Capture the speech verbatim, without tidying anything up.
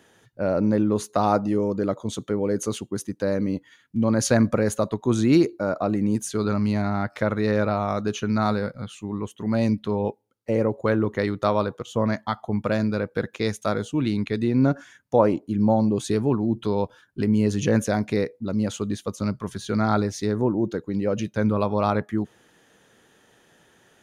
eh, nello stadio della consapevolezza su questi temi. Non è sempre stato così. Eh, all'inizio della mia carriera decennale eh, sullo strumento ero quello che aiutava le persone a comprendere perché stare su LinkedIn, poi il mondo si è evoluto, le mie esigenze, anche la mia soddisfazione professionale si è evoluta, e quindi oggi tendo a lavorare più